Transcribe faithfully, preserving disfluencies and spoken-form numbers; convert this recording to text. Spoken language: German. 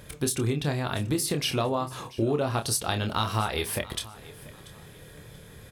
Bist du hinterher ein bisschen schlauer oder hattest einen Aha-Effekt?